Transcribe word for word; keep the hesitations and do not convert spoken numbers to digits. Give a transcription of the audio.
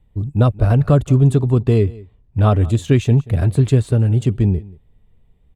నా pan card చూపించకపోతే నా registration cancel చేస్తానని చెప్పింది.